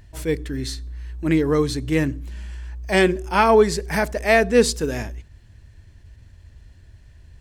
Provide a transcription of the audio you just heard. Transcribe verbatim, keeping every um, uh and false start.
victories when he arose again. And I always have to add this to that.